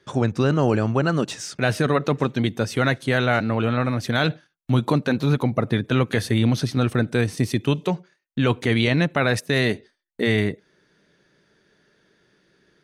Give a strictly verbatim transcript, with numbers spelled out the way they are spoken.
Juventud de Nuevo León, buenas noches. Gracias, Roberto, por tu invitación aquí a la Nuevo León Hora Nacional. Muy contentos de compartirte lo que seguimos haciendo al frente de este instituto, lo que viene para este... Eh,